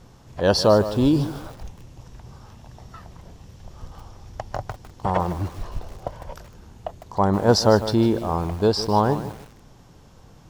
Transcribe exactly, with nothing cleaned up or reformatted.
S R T. Um, climb S R T on this line.